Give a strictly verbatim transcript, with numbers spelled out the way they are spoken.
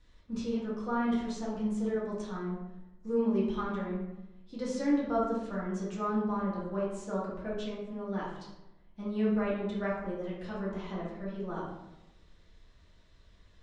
and he had reclined for some considerable time, gloomily pondering, he discerned above the ferns a drawn bonnet of white silk approaching from the left, and Eobryte knew directly that it covered the head of her he loved.